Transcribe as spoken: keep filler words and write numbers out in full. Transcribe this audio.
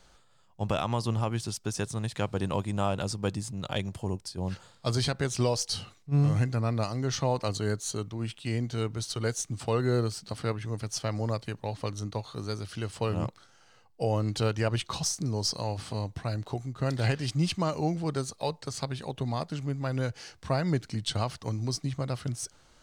Und bei Amazon habe ich das bis jetzt noch nicht gehabt, bei den Originalen, also bei diesen Eigenproduktionen. Also ich habe jetzt Lost hm. äh, hintereinander angeschaut, also jetzt äh, durchgehend äh, bis zur letzten Folge. Das, dafür habe ich ungefähr zwei Monate gebraucht, weil es sind doch sehr, sehr viele Folgen. Ja. Und äh, die habe ich kostenlos auf äh, Prime gucken können. Da hätte ich nicht mal irgendwo, das, das habe ich automatisch mit meiner Prime-Mitgliedschaft und muss nicht mal dafür ins